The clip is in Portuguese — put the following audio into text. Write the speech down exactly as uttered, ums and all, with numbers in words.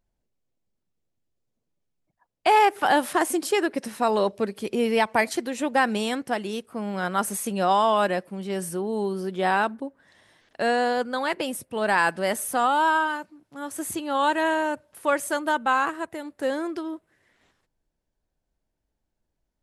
É, fa- faz sentido o que tu falou, porque e a partir do julgamento ali com a Nossa Senhora, com Jesus, o diabo, ah, não é bem explorado, é só a Nossa Senhora forçando a barra, tentando.